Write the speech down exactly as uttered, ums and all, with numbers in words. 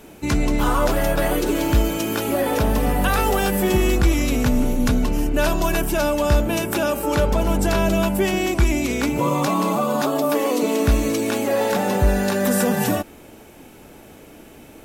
awe bengi awe fingi na mone fya wa me fya fura pano jano fingi oh